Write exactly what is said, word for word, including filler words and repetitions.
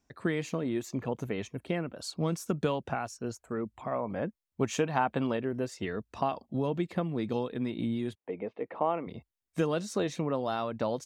recreational use and cultivation of cannabis. Once the bill passes through Parliament, which should happen later this year, pot will become legal in the E U's biggest economy. The legislation would allow adults